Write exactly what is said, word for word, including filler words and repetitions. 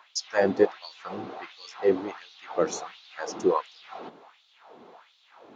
Spend it often because every healthy person has two of them.